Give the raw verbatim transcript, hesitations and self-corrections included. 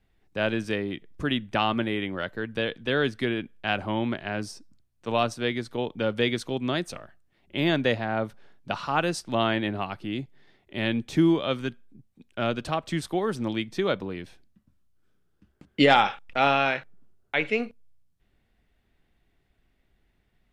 That is a pretty dominating record. They're, they're as good at, at home as the Las Vegas Gold, the Vegas Golden Knights are. And they have the hottest line in hockey and two of the uh, the top two scorers in the league too, I believe. Yeah, uh, I think